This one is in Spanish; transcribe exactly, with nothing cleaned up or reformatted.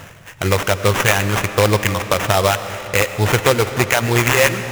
a los catorce años y todo lo que nos pasaba. Eh, usted todo lo explica muy bien,